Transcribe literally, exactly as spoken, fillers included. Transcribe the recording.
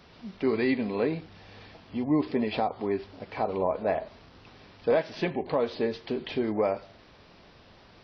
do it evenly, you will finish up with a cutter like that. So that's a simple process to, to uh,